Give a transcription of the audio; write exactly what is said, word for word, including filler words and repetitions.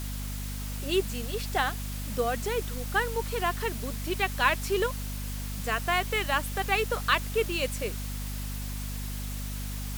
এই জিনিসটা দরজায় ঢোকার মুখে রাখার বুদ্ধিটা কার ছিল? যাতায়াতের রাস্তাটাই তো আটকে দিয়েছে।